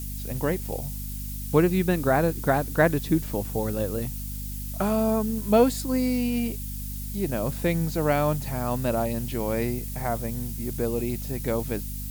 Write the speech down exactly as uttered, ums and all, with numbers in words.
and grateful. What have you been grati- grat- gratitudeful for lately? Um, mostly, you know, things around town that I enjoy, having the ability to go visit